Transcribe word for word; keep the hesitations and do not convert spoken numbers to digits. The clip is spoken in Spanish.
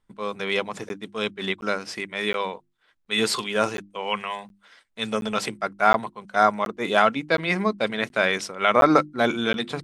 tiempo donde veíamos este tipo de películas así medio, medio subidas de tono, en donde nos impactábamos con cada muerte. Y ahorita mismo también está eso. La verdad lo, la- lo han hecho